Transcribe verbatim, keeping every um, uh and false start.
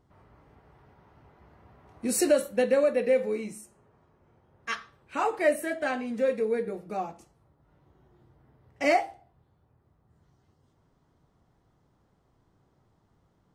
You see the, the, the way the devil is. How can Satan enjoy the word of God? Eh?